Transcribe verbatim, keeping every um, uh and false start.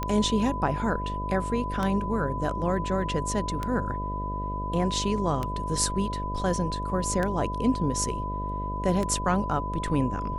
and she had by heart every kind word that Lord George had said to her, and she loved the sweet, pleasant, Corsair-like intimacy that had sprung up between them.